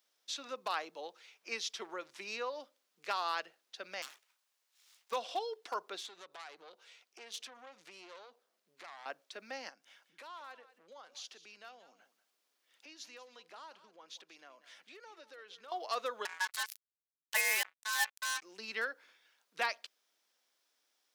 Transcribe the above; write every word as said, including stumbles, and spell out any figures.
of the Bible is to reveal God to man. The whole purpose of the Bible is to reveal God to man. God wants to be known. He's the only God who wants to be known. Do you know that there is no other leader that